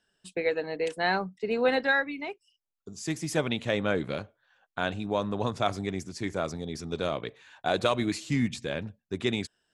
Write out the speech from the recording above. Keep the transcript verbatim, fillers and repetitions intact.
bigger than it is now. Did he win a Derby, Nick? sixty-seven he came over, and he won the one thousand guineas, the two thousand guineas, and the Derby. Uh, Derby was huge then. The guineas